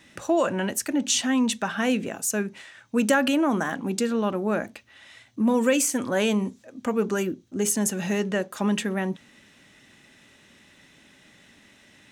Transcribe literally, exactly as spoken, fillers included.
important and it's going to change behaviour. So we dug in on that and we did a lot of work. More recently, and probably listeners have heard the commentary around